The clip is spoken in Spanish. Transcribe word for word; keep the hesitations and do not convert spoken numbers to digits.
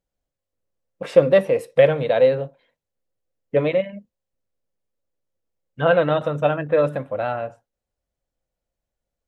Pues un desespero mirar eso. Yo miré. No, no, no, son solamente dos temporadas.